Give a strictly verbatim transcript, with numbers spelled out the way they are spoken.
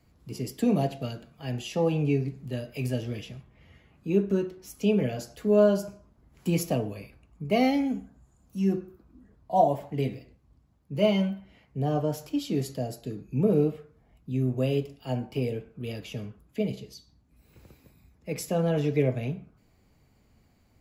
This is too much, but I'm showing you the exaggeration. You put stimulus towards distal way. Then you off leave it. Then nervous tissue starts to move. You wait until reaction finishes. External jugular vein.